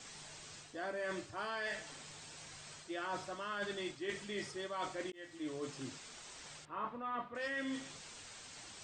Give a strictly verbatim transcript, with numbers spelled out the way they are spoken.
ત્યારે એમ થાય કે આ સમાજની જેટલી સેવા કરી એટલી ઓછી. આપનો આ પ્રેમ